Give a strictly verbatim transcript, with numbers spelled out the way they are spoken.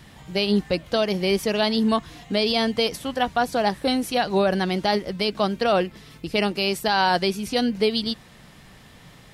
de inspectores de ese organismo mediante su traspaso a la Agencia Gubernamental de Control. Dijeron que esa decisión debilita